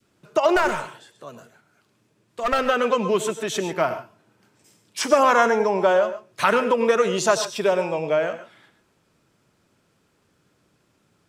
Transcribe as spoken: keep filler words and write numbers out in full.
떠나라, 떠나라. 떠난다는 건 무슨 뜻입니까? 추방하라는 건가요? 다른 동네로 이사시키라는 건가요?